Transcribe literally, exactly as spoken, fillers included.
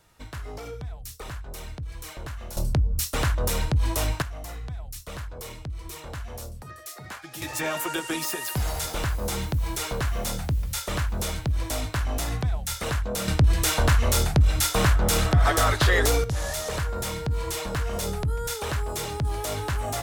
Get down for the basics. I got a chance.